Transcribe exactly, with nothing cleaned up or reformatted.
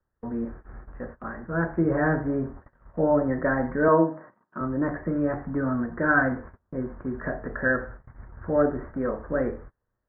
will be just fine. So after you have the hole in your guide drilled, um, the next thing you have to do on the guide is to cut the kerf for the steel plate.